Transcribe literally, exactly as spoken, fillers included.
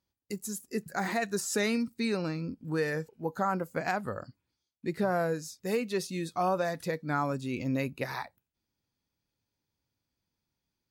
it's just, it, I had the same feeling with Wakanda Forever because they just used all that technology and they got